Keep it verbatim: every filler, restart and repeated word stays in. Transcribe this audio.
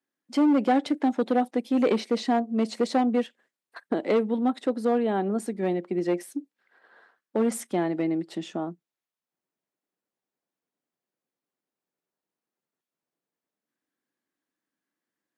Cemre, gerçekten fotoğraftakiyle eşleşen, meçleşen bir ev bulmak çok zor yani. Nasıl güvenip gideceksin? O risk yani benim için şu an.